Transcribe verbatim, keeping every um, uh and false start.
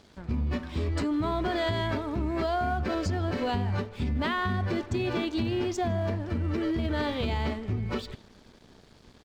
Tout mon bonheur, oh, qu'on se revoit, ma petite église, les mariages.